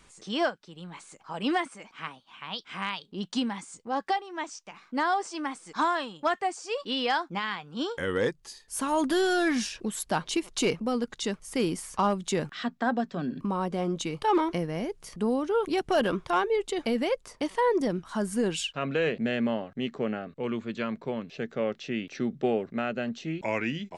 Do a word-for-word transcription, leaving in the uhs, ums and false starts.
木を切ります。掘ります。はいはいはい。行きます。わかりました。直します。はい。Ваташи? İyi. Nani? Evet. Saldır. Usta. Çiftçi. Balıkçı. Seyis. Avcı. Hattabatun. Madenci. Tamam. Evet. Doğru. Yaparım. Tamirci. Evet. Efendim. Hazır. Hamle. Memar. Mikonam. Olufecam kon. Şekarçı. Çubbor. Madenci. Ari.